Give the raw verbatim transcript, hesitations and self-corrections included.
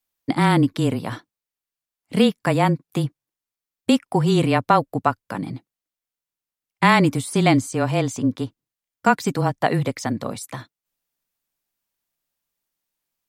Äänikirja. Riikka Jäntti. Pikkuhiiri ja paukkupakkanen. Äänitys Silensio Helsinki. kaksituhattayhdeksäntoista.